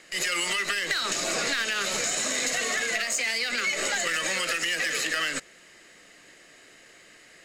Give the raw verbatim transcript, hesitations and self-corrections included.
¿Algún golpe? No, no, no. Gracias a Dios no. Bueno, ¿cómo terminaste físicamente?